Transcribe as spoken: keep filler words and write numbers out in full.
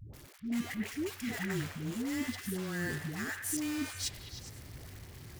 And preparing for that stage.